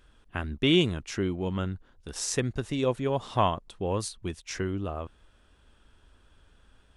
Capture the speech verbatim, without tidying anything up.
And being a true woman, the sympathy of your heart was with true love.